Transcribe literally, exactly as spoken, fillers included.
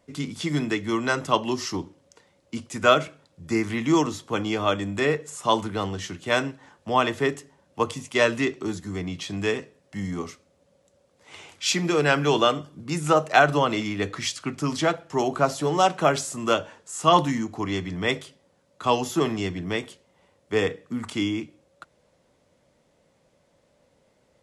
iki günde görünen tablo şu. İktidar devriliyoruz paniği halinde saldırganlaşırken muhalefet vakit geldi özgüveni içinde büyüyor. Şimdi önemli olan bizzat Erdoğan eliyle kışkırtılacak provokasyonlar karşısında sağduyuyu koruyabilmek, kaosu önleyebilmek ve ülkeyi